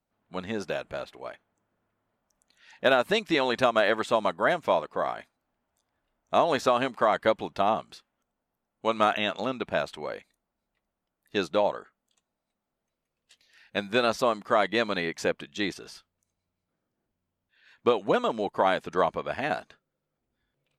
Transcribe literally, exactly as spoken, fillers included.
when his dad passed away. And I think the only time I ever saw my grandfather cry, I only saw him cry a couple of times, when my Aunt Linda passed away, his daughter. And then I saw him cry again when he accepted Jesus. But women will cry at the drop of a hat.